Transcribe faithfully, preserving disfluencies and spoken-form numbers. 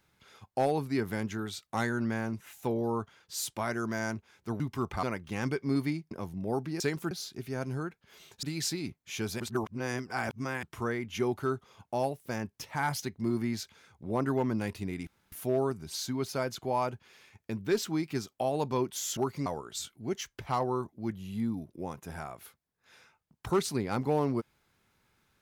All of the Avengers, Iron Man, Thor, Spider-Man, the Superpower, on a Gambit movie of Morbius. Same for this, if you hadn't heard. D C, Shazam, Prey, Joker, all fantastic movies. Wonder Woman nineteen eighty-four, The Suicide Squad. And this week is all about working powers. Which power would you want to have? Personally, I'm going with